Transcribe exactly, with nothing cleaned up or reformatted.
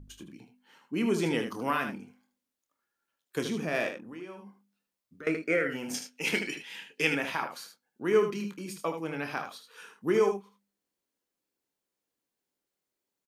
to be. We was in there grinding. Because you had real Bay Areans in, in the house. Real deep East Oakland in the house. Real